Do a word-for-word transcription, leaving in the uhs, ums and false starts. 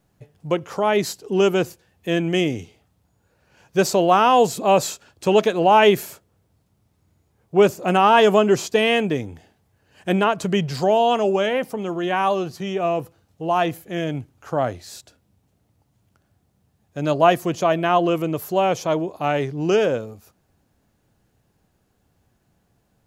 but Christ liveth in me. This allows us to look at life with an eye of understanding and not to be drawn away from the reality of life in Christ. And the life which I now live in the flesh, I, I live